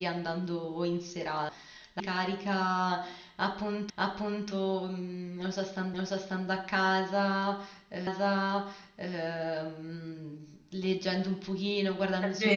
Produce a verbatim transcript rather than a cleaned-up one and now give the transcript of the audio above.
andando in serata. La carica appunto, appunto mm, non so, stando, non so, stando a casa, eh, casa, ehm, leggendo un pochino, guardando su